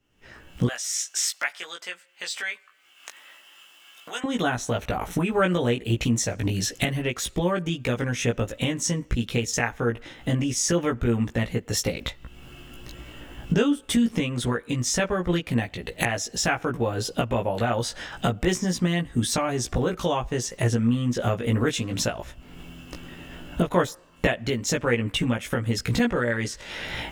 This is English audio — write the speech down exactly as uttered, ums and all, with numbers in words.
less speculative history. When we last left off, we were in the late eighteen seventies and had explored the governorship of Anson P K Safford and the silver boom that hit the state. Those two things were inseparably connected, as Safford was, above all else, a businessman who saw his political office as a means of enriching himself. Of course, that didn't separate him too much from his contemporaries,